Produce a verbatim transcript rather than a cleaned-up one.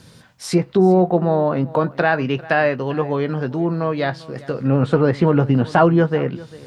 Sí estuvo como en contra directa de todos los gobiernos de turno, ya s- esto, nosotros decimos los dinosaurios del,